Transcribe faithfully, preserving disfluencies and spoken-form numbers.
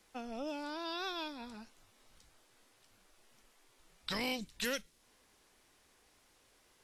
Ah. Go get